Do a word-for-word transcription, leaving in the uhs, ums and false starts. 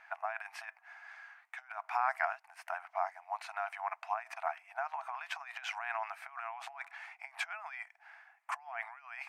And Layden said, Cooter Parker, it's David Parker, wants to know if you want to play today. You know, like I literally just ran on the field and I was like internally crying really